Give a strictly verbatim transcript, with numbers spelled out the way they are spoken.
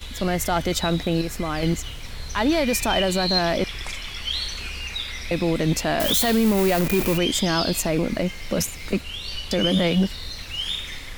That's when I started championing youth minds. And yeah, it just started as like a into so many more young people reaching out and saying what they was doing things.